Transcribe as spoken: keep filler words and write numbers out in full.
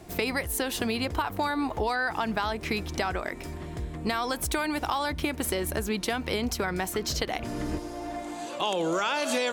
favorite social media platform, or on valley creek dot org. Now let's join with all our campuses as we jump into our message today. All right,